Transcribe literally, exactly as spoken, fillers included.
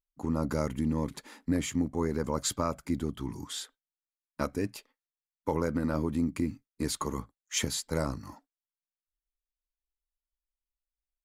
ku na Gare du Nord, než mu pojede vlak zpátky do Toulouse. A teď pohlédne na hodinky, je skoro šest ráno.